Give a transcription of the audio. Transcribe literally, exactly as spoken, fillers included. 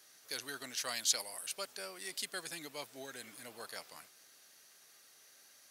because we were going to try and sell ours. But uh, you keep everything above board and, and it'll work out fine.